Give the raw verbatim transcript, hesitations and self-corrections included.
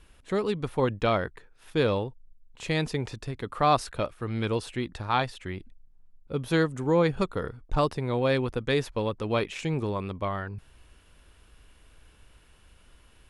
Shortly before dark, Phil, chancing to take a cross-cut from Middle Street to High Street, observed Roy Hooker pelting away with a baseball at the white shingle on the barn.